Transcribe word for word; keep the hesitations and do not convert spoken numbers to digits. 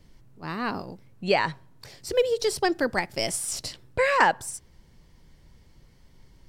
Wow. Yeah. So maybe he just went for breakfast. Perhaps.